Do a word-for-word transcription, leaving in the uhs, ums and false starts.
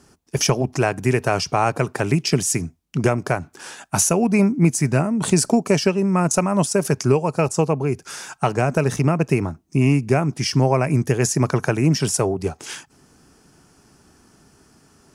אפשרות להגדיל את ההשפעה הכלכלית של סין, גם כאן. הסעודים מצידם חיזקו קשר עם מעצמה נוספת, לא רק ארצות הברית. הרגעת הלחימה בתימן, היא גם תשמור על האינטרסים הכלכליים של סעודיה.